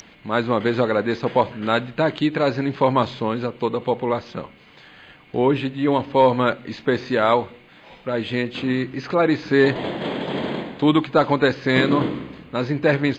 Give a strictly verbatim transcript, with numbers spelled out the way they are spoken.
Mais uma vez eu agradeço a oportunidade de estar aqui trazendo informações a toda a população. Hoje, de uma forma especial, para a gente esclarecer tudo o que está acontecendo nas intervenções